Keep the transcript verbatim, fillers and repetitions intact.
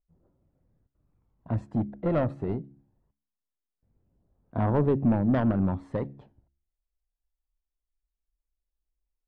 Un slip élancé, un revêtement normalement sec,